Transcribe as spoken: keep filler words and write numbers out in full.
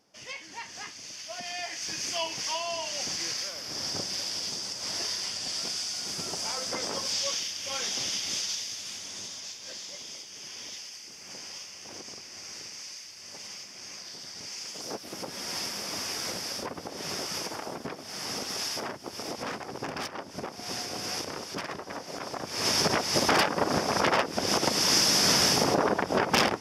ass is so tall. I was going to go for the